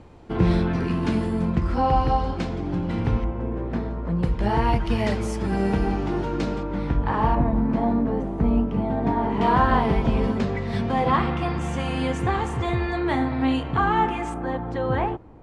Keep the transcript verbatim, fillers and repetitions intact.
Will you call when you're back at school? I remember thinking I had you, but I can see it's lost in the memory. August slipped away.